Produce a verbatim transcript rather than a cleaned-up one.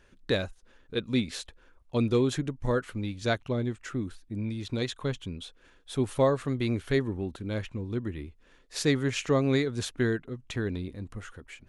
death, at least, on those who depart from the exact line of truth in these nice questions, so far from being favorable to national liberty, savors strongly of the spirit of tyranny and proscription.